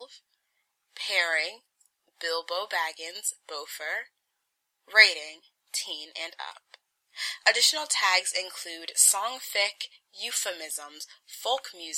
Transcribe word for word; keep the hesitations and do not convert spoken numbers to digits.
Pairing, Bilbo Baggins, Bofur. Rating, teen and up. Additional tags include songfic, euphemisms, folk music,